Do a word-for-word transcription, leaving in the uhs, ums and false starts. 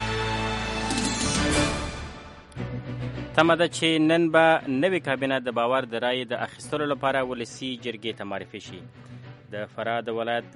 تمه ده چې نن به نوې کابینه د باور د رایې د اخیستلو لپاره ولسي جرګې ته معرفي شي. د فراه د ولایت